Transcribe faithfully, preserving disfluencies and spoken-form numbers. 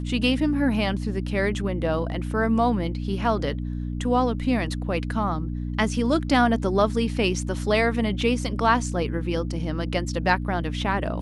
She gave him her hand through the carriage window, and for a moment he held it, to all appearance quite calm. As he looked down at the lovely face, the flare of an adjacent glass light revealed to him against a background of shadow.